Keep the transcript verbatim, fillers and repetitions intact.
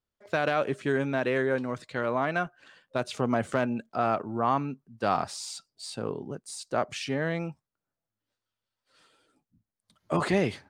that out if you're in that area, North Carolina. That's from my friend uh, Ram Das. So let's stop sharing. Okay,